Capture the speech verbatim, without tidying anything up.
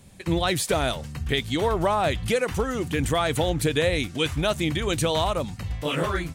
Lifestyle. Pick your ride, get approved, and drive home today with nothing due until autumn. But hurry,